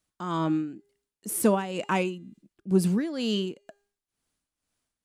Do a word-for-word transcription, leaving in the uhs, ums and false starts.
Um, so I, I was really